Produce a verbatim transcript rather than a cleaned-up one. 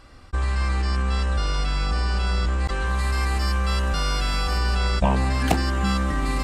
Bomb.